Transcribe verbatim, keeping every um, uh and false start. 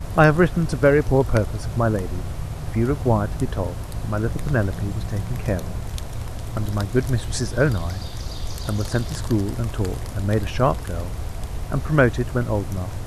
I have written to very poor purpose of my lady, if you require to be told that my little Penelope was taken care of, under my good mistress's own eye, and was sent to school and taught and made a sharp girl, and promoted when old enough